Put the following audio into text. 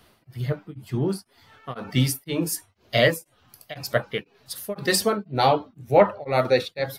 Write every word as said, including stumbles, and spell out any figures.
we have to use uh, these things as expected. So for this one, now what all are the steps